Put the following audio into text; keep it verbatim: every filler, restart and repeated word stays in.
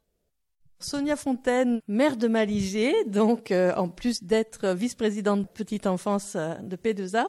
Sonia Fontaine, maire de Malijai, donc euh, en plus d'être vice-présidente de petite enfance de P deux A,